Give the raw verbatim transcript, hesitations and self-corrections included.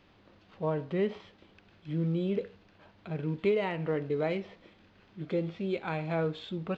For this you need a rooted Android device. You can see I have super